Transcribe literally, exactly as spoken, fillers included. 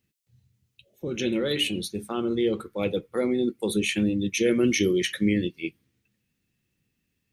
For generations, the family occupied a prominent position in the German Jewish community.